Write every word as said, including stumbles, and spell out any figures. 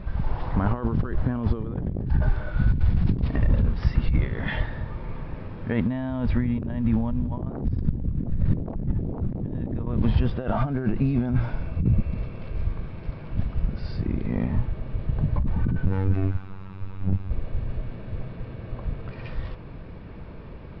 My Harbor Freight panel's over there. And let's see here. Right now it's reading ninety-one watts. A minute ago it was just at one hundred even. Let's see here.